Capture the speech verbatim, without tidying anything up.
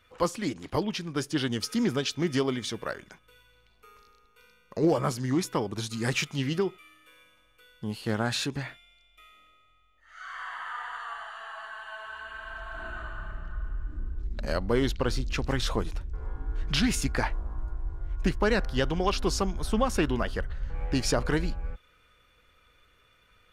Последний. Получено достижение в Стиме, значит, мы делали все правильно. О, она змеей стала. Подожди, я чуть не видел. Нихера себе. Я боюсь спросить, что происходит. Джессика! Ты в порядке? Я думала, что сам с ума сойду нахер. Ты вся в крови.